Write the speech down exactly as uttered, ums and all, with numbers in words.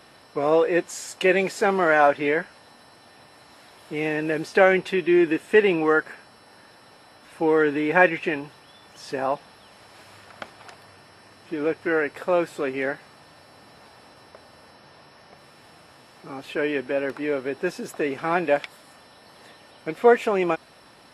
Well, it's getting summer out here, and I'm starting to do the fitting work for the hydrogen cell. If you look very closely here, I'll show you a better view of it. This is the Honda. Unfortunately, my